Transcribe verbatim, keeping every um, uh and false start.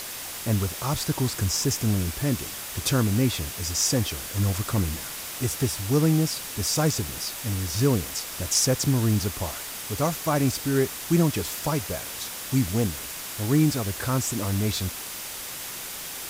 And with obstacles consistently impending, determination is essential in overcoming them. It's this willingness, decisiveness, and resilience that sets Marines apart. With our fighting spirit, we don't just fight battles, we win them. Marines are the constant our nation